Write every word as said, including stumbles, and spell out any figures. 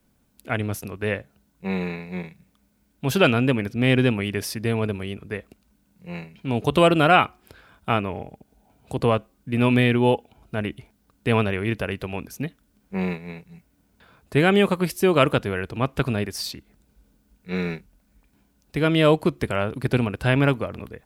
ありますので、うんうん、もう手段何でもいいです。メールでもいいですし電話でもいいので、うん、もう断るならあの断りのメールをなり電話なりを入れたらいいと思うんですね、うんうんうん、手紙を書く必要があるかと言われると全くないですし、うん、手紙は送ってから受け取るまでタイムラグがあるので、